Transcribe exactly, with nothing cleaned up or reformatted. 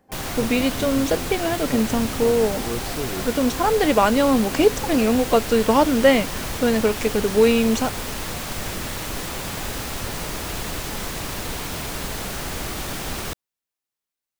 뭐 미리 좀 세팅을 해도 괜찮고, 좀 사람들이 많이 오면 뭐 케이터링 이런 것 같기도 하는데, 저희는 그렇게 그래도 모임 사,